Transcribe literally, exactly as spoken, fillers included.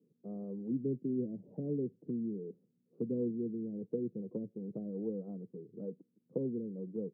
Um, we've been through a hellish two years for those living in the United States and across the entire world, honestly. Like, COVID ain't no joke.